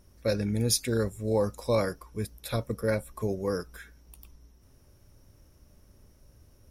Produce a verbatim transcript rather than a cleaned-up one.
by the Minister of War Clarke with topographical work.